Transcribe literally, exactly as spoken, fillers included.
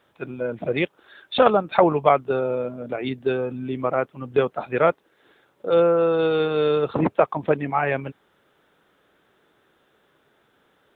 الفريق. ان شاء الله نتحولوا بعد العيد للامارات ونبداو التحضيرات. خذيت طاقم فني معايا من